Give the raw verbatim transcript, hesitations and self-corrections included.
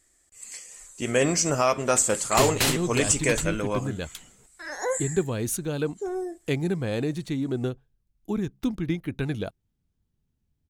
Die Menschen haben das Vertrauen in die Politiker verloren. എന്റെ വയസ്സുകാലം എങ്ങനെ manage ചെയ്യുമെന്ന് ഒരെത്തും പിടിയും കിട്ടണില്ല.